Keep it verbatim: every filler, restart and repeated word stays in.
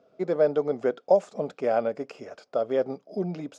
Redewendungen wird oft und gerne gekehrt. Da werden unliebsame